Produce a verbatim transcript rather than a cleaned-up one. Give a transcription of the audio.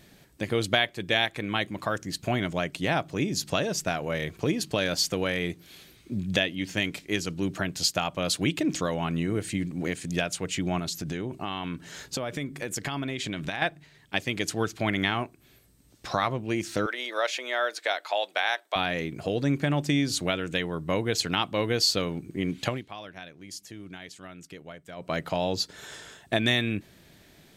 that goes back to Dak and Mike McCarthy's point of like, yeah, please play us that way. Please play us the way that you think is a blueprint to stop us. We can throw on you if you if that's what you want us to do. Um, so I think it's a combination of that. I think it's worth pointing out probably thirty rushing yards got called back by holding penalties, whether they were bogus or not bogus. So you know, Tony Pollard had at least two nice runs get wiped out by calls. And then